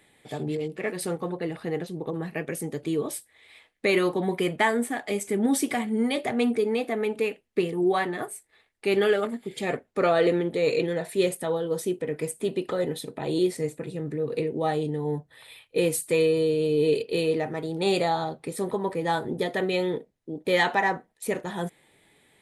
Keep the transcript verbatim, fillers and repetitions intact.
también creo que son como que los géneros un poco más representativos, pero como que danza, este, músicas netamente, netamente peruanas, que no lo vas a escuchar probablemente en una fiesta o algo así, pero que es típico de nuestro país, es por ejemplo el huayno, este, eh, la marinera, que son como que dan, ya también te da para ciertas danzas.